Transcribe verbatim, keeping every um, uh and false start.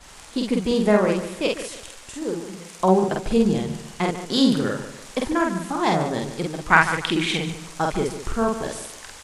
He could be very fixed, too, in his own opinion, and eager, if not violent, in the prosecution of his purpose.